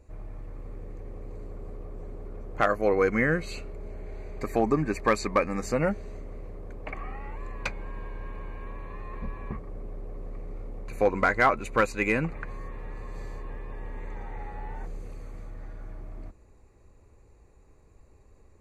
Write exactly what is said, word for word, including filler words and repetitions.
Power fold away mirrors. To fold them, just press the button in the center. To fold them back out, just press it again.